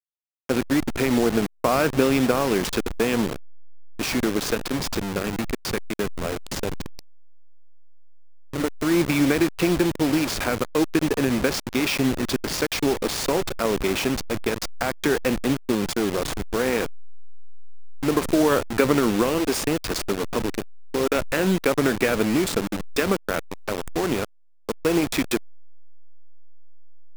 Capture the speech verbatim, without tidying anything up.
has agreed to pay more than five million dollars to the family. The shooter was sentenced to ninety consecutive life sentences. Number three, the United Kingdom police have opened an investigation into the sexual assault allegations against actor and influencer Russell Brand. Number four, Governor Ron DeSantis, the Republican of Florida, and Governor Gavin Newsom, the Democrat of California, are planning to